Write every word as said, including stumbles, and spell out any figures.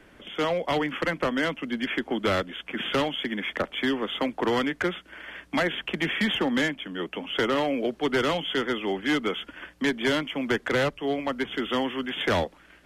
são ao enfrentamento de dificuldades que são significativas, são crônicas, mas que dificilmente, Milton, serão ou poderão ser resolvidas mediante um decreto ou uma decisão judicial.